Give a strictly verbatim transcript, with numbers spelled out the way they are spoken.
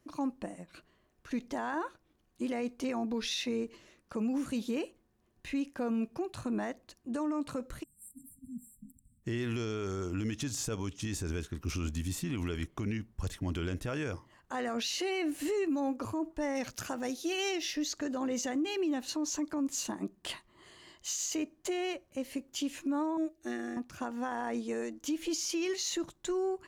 grand-père. Plus tard, il a été embauché comme ouvrier, puis comme contremaître dans l'entreprise. Et le, le métier de sabotier, ça devait être quelque chose de difficile et vous l'avez connu pratiquement de l'intérieur. Alors, j'ai vu mon grand-père travailler jusque dans les années dix-neuf cent cinquante-cinq. C'était effectivement un travail difficile, surtout